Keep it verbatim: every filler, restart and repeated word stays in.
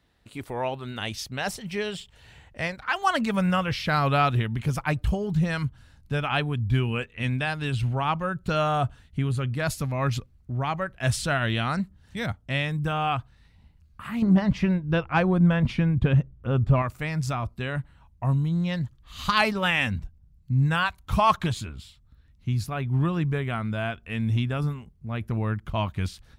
Thank you for all the nice messages. And I want to give another shout out here because I told him that I would do it, and that is Robert. Uh, he was a guest of ours, Robert Assarian. Yeah. And uh, I mentioned that I would mention to, uh, to our fans out there, Armenian Highland, not Caucasus. He's like really big on that, and he doesn't like the word caucus.